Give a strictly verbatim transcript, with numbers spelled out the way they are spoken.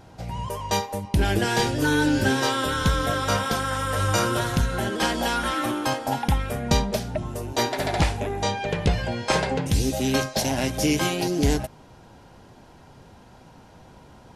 La la la la. La la la. Tinggi jireenya.